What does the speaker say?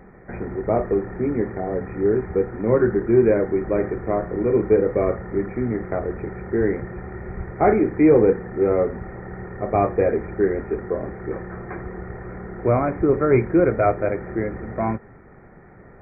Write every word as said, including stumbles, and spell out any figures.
about those senior college years, but in order to do that, we'd like to talk a little bit about your junior college experience. How do you feel that uh, about that experience at Bronxville? Well, I feel very good about that experience at Bronxville.